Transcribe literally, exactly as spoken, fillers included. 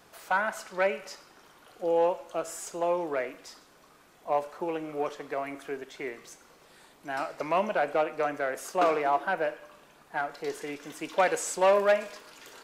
fast rate or a slow rate of cooling water going through the tubes. Now, at the moment, I've got it going very slowly. I'll have it out here so you can see quite a slow rate.